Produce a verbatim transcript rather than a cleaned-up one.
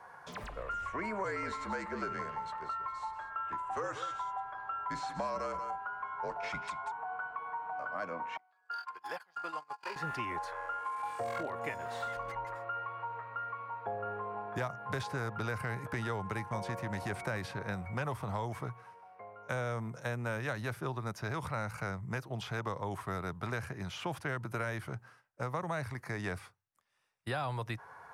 There are three ways to make a living in this business. Be first, be smarter, or cheat. Nou, I don't cheat. Beleggersbelangen presenteert Voorkennis. Ja, beste belegger, ik ben Johan Brinkman, zit hier met Jeff Thijssen en Menno van Hoven. Um, en uh, ja, Jeff wilde het heel graag uh, met ons hebben over uh, beleggen in softwarebedrijven. Uh, waarom eigenlijk, uh, Jeff? Ja, omdat die